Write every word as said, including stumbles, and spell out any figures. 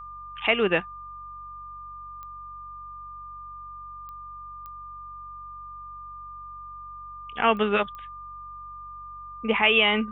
حلو ده. اه بالظبط. دي حقيقة.